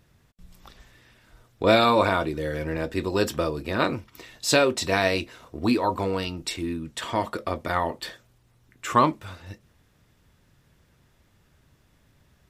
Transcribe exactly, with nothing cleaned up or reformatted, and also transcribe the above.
Well, howdy there, Internet people. It's Bo again. So today we are going to talk about Trump